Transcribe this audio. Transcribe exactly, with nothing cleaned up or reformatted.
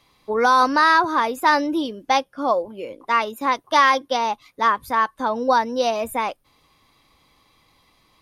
流浪貓喺新田碧豪苑第七街嘅垃圾桶搵野食